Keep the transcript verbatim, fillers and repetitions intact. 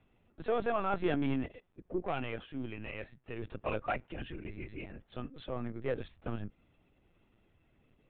se on sellainen asia, mihin kukaan ei ole syyllinen ja sitten yhtä paljon kaikki on syyllisiä siihen. Että se on, se on niin kuin tietysti tämmöisen